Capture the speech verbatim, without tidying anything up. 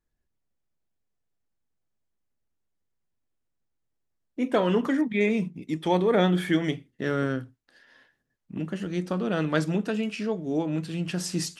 Então, eu nunca joguei e tô adorando o filme. Eu nunca joguei e tô adorando, mas muita gente jogou, muita gente assistiu.